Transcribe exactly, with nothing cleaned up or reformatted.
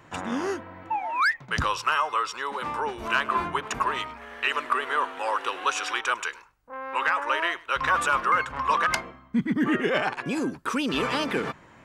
Because now there's new improved Anchor whipped cream. Even creamier, more deliciously tempting. Look out, lady. The cat's after it. Look at... New Creamier Anchor.